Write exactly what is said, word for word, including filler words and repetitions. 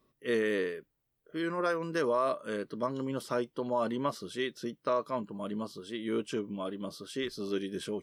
えー、冬のライオンでは、えっと、番組のサイトもありますし、ツイッターアカウントもありますし、YouTube もありますし、すずりで消